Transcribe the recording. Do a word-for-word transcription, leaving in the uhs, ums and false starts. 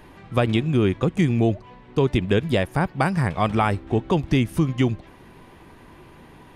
và những người có chuyên môn, tôi tìm đến giải pháp bán hàng online của công ty Phương Dung.